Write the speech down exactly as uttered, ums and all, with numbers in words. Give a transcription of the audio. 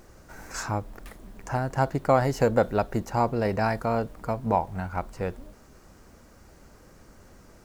ครับถ้าถ้าพี่ก้อยให้เชิญแบบรับผิดชอบอะไรได้ก็ก็บอกนะครับเชิญ